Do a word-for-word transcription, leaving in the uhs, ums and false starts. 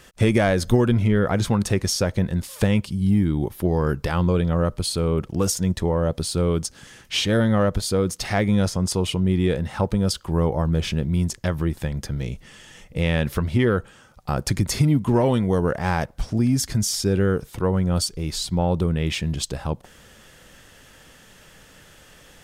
Hey guys, Gordon here. I just want to take a second and thank you for downloading our episode, listening to our episodes, sharing our episodes, tagging us on social media, and helping us grow our mission. It means everything to me. And from here, uh, to continue growing where we're at, please consider throwing us a small donation just to help